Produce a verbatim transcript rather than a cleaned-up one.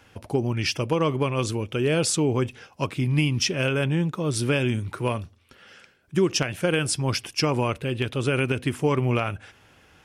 A kommunista barakban az volt a jelszó, hogy aki nincs ellenünk, az velünk van. Gyurcsány Ferenc most csavart egyet az eredeti formulán.